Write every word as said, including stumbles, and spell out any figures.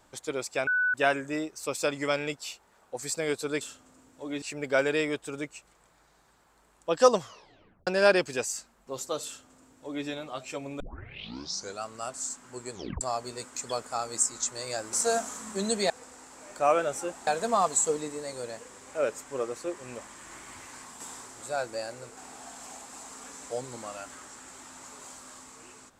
gösteriyoruz. Kendi geldi, sosyal güvenlik ofisine götürdük. O gün şimdi galeriye götürdük. Bakalım neler yapacağız. Dostlar, o gecenin akşamında selamlar. Bugün abiyle Küba kahvesi içmeye geldik. Ünlü bir yer. Kahve nasıl? Yerde mi abi söylediğine göre? Evet, burası ünlü. Güzel, beğendim. on numara.